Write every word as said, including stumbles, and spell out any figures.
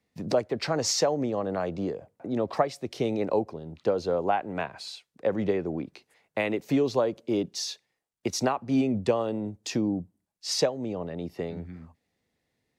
like they're trying to sell me on an idea. You know, Christ the King in Oakland does a Latin Mass every day of the week. And it feels like it's, it's not being done to sell me on anything. Mm-hmm.